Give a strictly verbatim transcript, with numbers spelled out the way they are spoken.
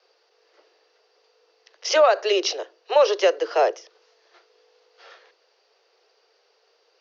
Все отлично, можете отдыхать.